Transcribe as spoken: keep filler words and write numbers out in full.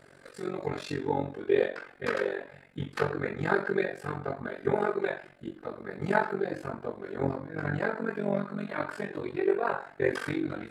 普通のこの四分音符で、えー、いっぱくめ、にはくめ、さんぱくめ、よんはくめ、いっぱくめ、にはくめ、さんぱくめ、よんはくめ、だからにはくめとよんはくめにアクセントを入れれば、えー、スイングのリ